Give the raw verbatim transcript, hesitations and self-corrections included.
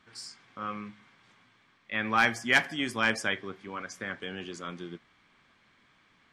um, and lives. You have to use LiveCycle if you want to stamp images onto the